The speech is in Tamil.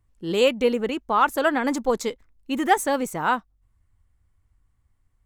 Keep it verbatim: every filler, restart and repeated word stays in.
லேட் டெலிவரி, பார்சலும் நனஞ்சு போச்சு. இது தான் சர்வீஸா?